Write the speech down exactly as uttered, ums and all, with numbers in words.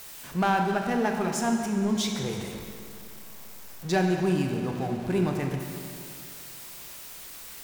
Ma Donatella Colasanti non ci crede. Gianni Guido, dopo un primo tentativo